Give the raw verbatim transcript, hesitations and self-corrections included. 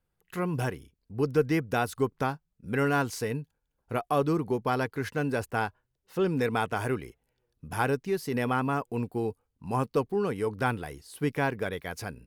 ट्रमभरी बुद्धदेव दासगुप्ता, मृणाल सेन र अदुर गोपालकृष्णन जस्ता फिल्म निर्माताहरूले भारतीय सिनेमामा उनको महत्त्वपूर्ण योगदानलाई स्वीकार गरेका छन्।